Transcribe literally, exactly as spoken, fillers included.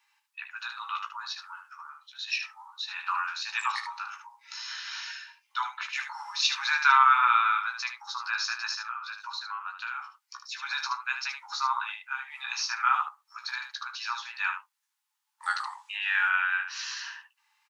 Et peut-être dans d'autres coins c'est moins, ça c'est chez moi, c'est, dans le, c'est départemental je crois. Donc du coup, si vous êtes à vingt-cinq pour cent de cette S M A, vous êtes forcément amateur. Si vous êtes entre vingt-cinq pour cent et une S M A, vous êtes cotisant solidaire. D'accord. Et, euh,